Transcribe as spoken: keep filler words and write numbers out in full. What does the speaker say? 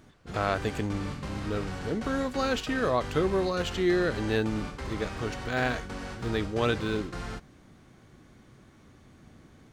uh, I think in November of last year or October of last year, and then it got pushed back, and they wanted to